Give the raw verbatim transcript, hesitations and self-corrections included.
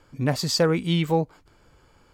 necessary evil.